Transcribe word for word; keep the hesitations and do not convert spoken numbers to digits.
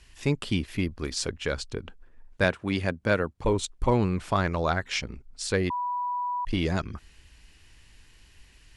think he feebly suggested that we had better postpone final action, say p m